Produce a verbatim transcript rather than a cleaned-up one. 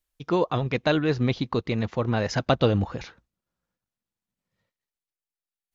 México, aunque tal vez México tiene forma de zapato de mujer.